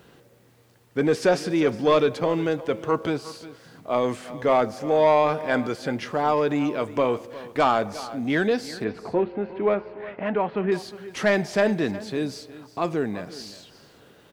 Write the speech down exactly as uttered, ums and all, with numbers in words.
The necessity of blood atonement, the purpose of God's law, and the centrality of both God's nearness, his closeness to us, and also his transcendence, his otherness.